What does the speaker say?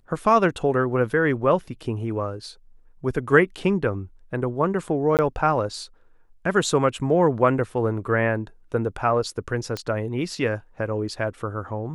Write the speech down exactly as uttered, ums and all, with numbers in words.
Her father told her what a very wealthy king he was, with a great kingdom and a wonderful royal palace, ever so much more wonderful and grand than the palace the Princess Dionysia had always had for her home.